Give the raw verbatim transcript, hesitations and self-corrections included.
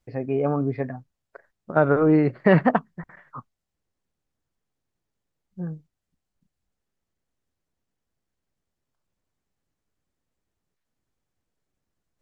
আর কি এমন বিষয়টা। আর ওই